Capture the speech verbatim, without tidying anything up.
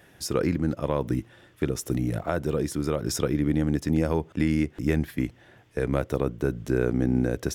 إسرائيل من أراضي فلسطينية. عاد رئيس الوزراء الإسرائيلي بنيامين نتنياهو لينفي ما تردد من